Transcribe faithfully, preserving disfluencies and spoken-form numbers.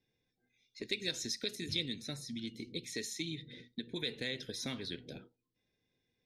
Cet exercice quotidien d'une sensibilité excessive ne pouvait être sans résultat.